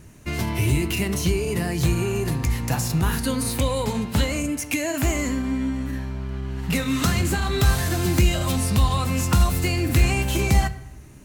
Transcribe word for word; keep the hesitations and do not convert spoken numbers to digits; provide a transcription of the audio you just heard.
Hier kennt jeder jeden, das macht uns froh und bringt Gewinn. Gemeinsam machen wir uns morgens auf den Weg hier.